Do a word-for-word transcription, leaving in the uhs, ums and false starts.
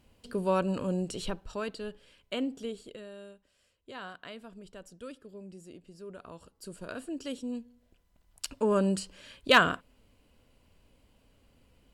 geworden und ich habe heute endlich äh, ja, einfach mich dazu durchgerungen, diese Episode auch zu veröffentlichen. Und ja,